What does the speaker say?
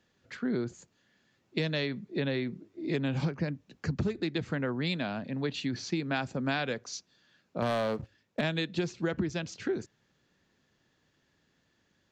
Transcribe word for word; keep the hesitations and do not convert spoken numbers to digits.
truth in a in a in a completely different arena in which you see mathematics, uh, and it just represents truth.